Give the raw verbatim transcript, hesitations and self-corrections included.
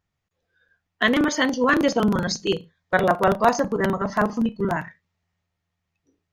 Anem a Sant Joan des del Monestir, per la qual cosa podem agafar el funicular.